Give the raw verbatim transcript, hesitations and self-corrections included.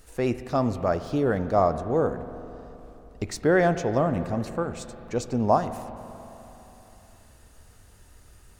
Faith comes by hearing God's word. Experiential learning comes first, just in life.